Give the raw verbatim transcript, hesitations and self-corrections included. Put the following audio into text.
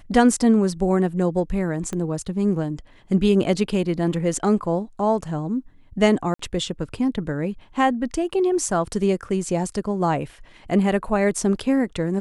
Dunstan was born of noble parents in the west of England, and being educated under his uncle, Aldhelm, then Archbishop of Canterbury, had betaken himself to the ecclesiastical life, and had acquired some character in the